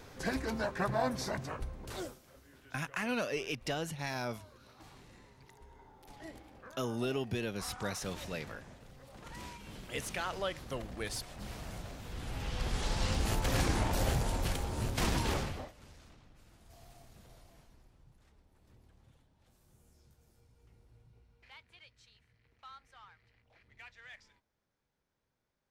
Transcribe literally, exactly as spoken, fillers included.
Taken their command center. I, I don't know. It, it does have a little bit of espresso flavor. It's got like the wisp. That did it, Chief. Bomb's armed. We got your exit.